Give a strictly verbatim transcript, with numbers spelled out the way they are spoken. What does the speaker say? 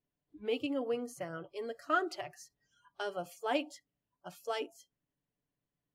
making a wing sound in the context of a flight, a flight